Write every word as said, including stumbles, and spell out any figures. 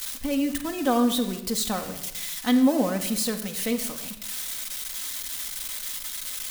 I pay you twenty dollars a week to start with, and more if you serve me faithfully.